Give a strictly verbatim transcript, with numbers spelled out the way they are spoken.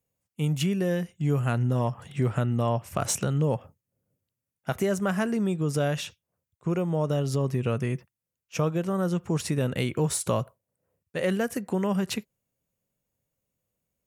انجیل یوحنا یوحنا فصل نه. وقتی از محلی میگذشت کور مادرزادی را دید. شاگردان از او پرسیدند ای استاد به علت گناه چه